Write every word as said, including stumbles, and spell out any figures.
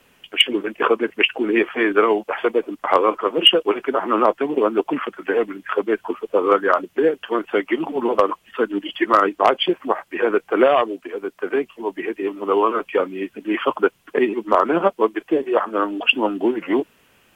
باش الانتخابات باش تكون هي فايزه راهو بحسابات نتاعها غالطه برشا، ولكن احنا نعتبروا ان كلفه الذهاب للانتخابات كلفه غاليه على البلاد. التوانسه قلقوا الوضع الاقتصادي والاجتماعي ما عادش يسمح بهذا التلاعب وبهذا التذاكي وبهذه المناورات يعني اللي فقدت اي معناها، وبالتالي احنا شنو نقول اليوم